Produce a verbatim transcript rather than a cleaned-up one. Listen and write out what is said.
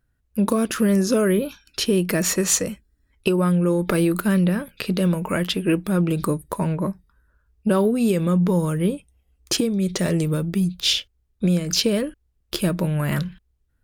Got Rwenzori tye i Kasese i wang lowo pa Uganda ki Democratic Republic of Congo, dok wiye mabore tye mita alip abic, mia acel ki abongwen.